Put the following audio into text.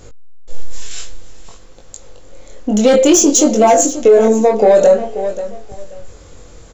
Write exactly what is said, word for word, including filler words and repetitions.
две тысячи двадцать первого года